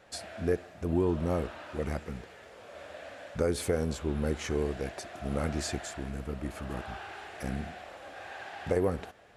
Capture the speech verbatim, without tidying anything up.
let the world know what happened. Those fans will make sure that the ninety-six will never be forgotten, and they won't.